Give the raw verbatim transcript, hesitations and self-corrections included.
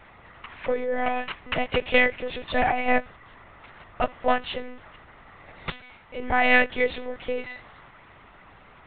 for your uh, Niantic characters, which I have a bunch in, in my uh, Gears of War case.